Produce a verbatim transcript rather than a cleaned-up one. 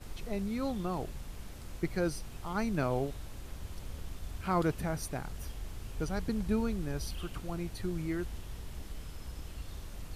And you'll know, because I know how to test that, because I've been doing this for twenty-two years.